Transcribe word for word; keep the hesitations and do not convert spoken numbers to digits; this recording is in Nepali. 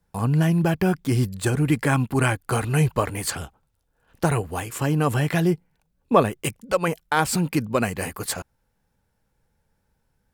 अनलाइनबाट केही जरुरी काम पुरा गर्नै पर्नेछ, तर वाइफाई नभएकाले मलाई एकदमै आशङ्कित बनाइरहेको छ।